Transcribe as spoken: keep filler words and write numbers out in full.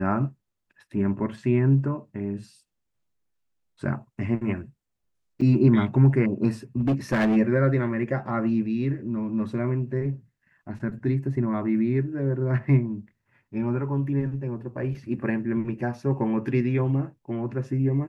¿verdad? cien por ciento es, o sea, es genial. Y, y más como que es vi- salir de Latinoamérica a vivir, no, no solamente a ser triste, sino a vivir de verdad en, en otro continente, en otro país. Y por ejemplo, en mi caso, con otro idioma, con otros idiomas,